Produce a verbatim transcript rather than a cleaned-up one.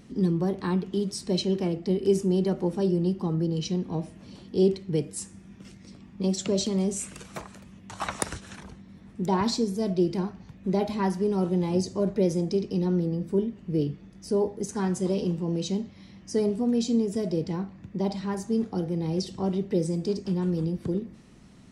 number and each special character is made up of a unique combination of eight bits. Next question is, dash is the data that has been organized or presented in a meaningful way. So इसका answer है information. So information is a data that has been organized or represented in a meaningful